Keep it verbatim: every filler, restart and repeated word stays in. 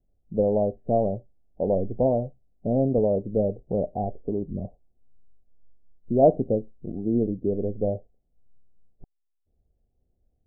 Their large shower, a large bar, and a large bed were absolute musts. The architect really gave it his best.